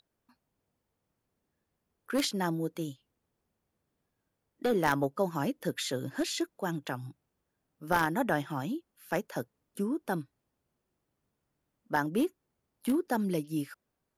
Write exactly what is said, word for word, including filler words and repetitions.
Krishnamurti: Đây là một câu hỏi thực sự hết sức quan trọng, và nó đòi hỏi phải thật chú tâm. Bạn biết chú tâm là gì không?